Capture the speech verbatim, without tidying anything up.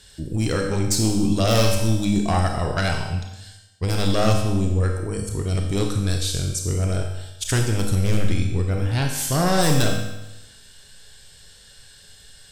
We are going to love who we are around. We're going to love who we work with. We're going to build connections. We're going to strengthen the community. We're going to have fun.